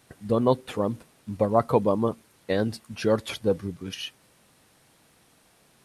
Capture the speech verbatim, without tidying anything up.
Donald Trump, Barack Obama, and George W. Bush.